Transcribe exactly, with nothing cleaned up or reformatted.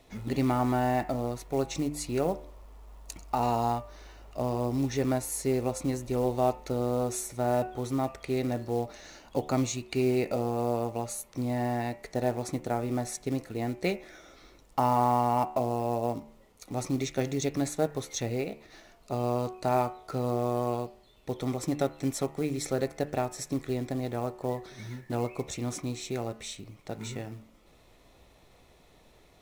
kdy máme společný cíl a můžeme si vlastně sdělovat své poznatky nebo okamžiky, vlastně, které vlastně trávíme s těmi klienty. A vlastně, když každý řekne své postřehy, tak potom vlastně ta, ten celkový výsledek té práce s tím klientem je daleko, mm-hmm. daleko přínosnější a lepší. Takže... Mm-hmm.